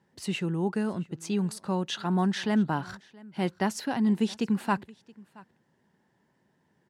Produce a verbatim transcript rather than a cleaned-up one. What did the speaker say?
Psychologe und Beziehungscoach Ramon Schlembach hält das für einen wichtigen Fakt.